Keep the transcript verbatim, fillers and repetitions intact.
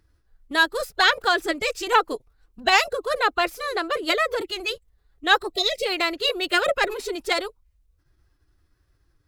నాకు spam calls అంటే చిరాకు. బ్యాంకుకు నా పర్సనల్ నంబర్ ఎలా దొరికింది? నాకు కాల్ చేయడానికి మీకెవరు పర్మిషన్ ఇచ్చారు?